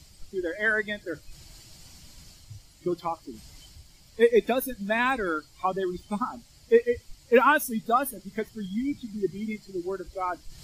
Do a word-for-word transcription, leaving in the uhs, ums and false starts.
they're arrogant, they're go talk to them. It, it doesn't matter how they respond. It, it, it honestly doesn't, because for you to be obedient to the Word of God,